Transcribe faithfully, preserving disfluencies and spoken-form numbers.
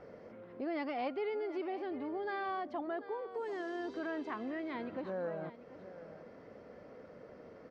이건 약간 애들 있는 집에서는 누구나 정말 꿈꾸는 그런 장면이 아닐까 싶어요. 네.